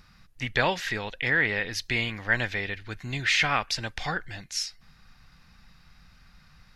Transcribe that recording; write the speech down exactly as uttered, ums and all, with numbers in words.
The Belfield area is being renovated with new shops and apartments.